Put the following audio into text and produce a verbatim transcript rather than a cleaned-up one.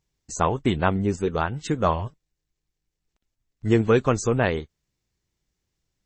sáu tỷ năm như dự đoán trước đó. Nhưng với con số này,